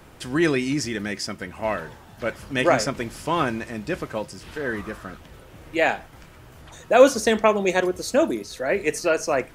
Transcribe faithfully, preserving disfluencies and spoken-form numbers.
It's really easy to make something hard, but making right. something fun and difficult is very different. Yeah. That was the same problem we had with the Snow Beasts, right? It's, it's like,